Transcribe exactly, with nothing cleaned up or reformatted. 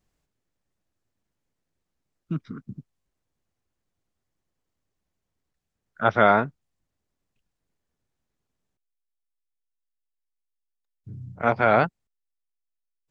Ajá, ajá.